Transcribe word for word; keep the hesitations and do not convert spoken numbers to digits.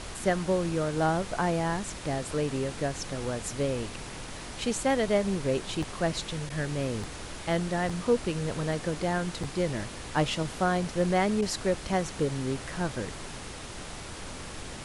"Semble your love?" I asked, as Lady Augusta was vague. She said at any rate she'd question her maid, and I'm hoping that when I go down to dinner I shall find the manuscript has been recovered.